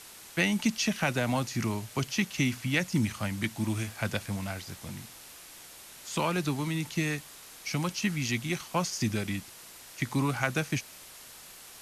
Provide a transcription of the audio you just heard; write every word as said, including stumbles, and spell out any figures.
و اینکه چه خدماتی رو با چه کیفیتی میخوایم به گروه هدفمون عرضه کنیم. سوال دوم اینه که شما چه ویژگی خاصی دارید که گروه هدف